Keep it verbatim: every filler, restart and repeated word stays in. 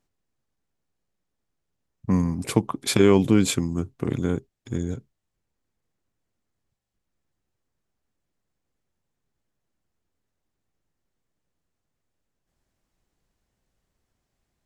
Hmm, çok şey olduğu için mi böyle e,